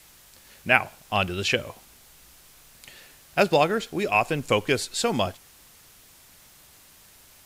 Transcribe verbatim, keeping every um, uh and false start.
Now, on to the show. As bloggers, we often focus so much